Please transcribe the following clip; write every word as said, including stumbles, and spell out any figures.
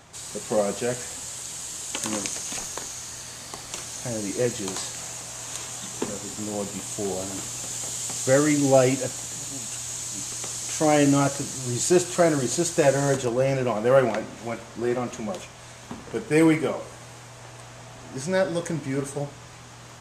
the project. And then kind of the edges that I've ignored before. And very light. Trying not to resist, trying to resist that urge of laying it on. There I went, went laid on too much. But there we go. Isn't that looking beautiful?